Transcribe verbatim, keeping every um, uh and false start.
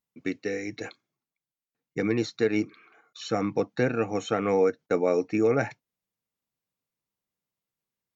toimenpiteitä. Ja ministeri Sampo Terho sanoo, että valtio lähtee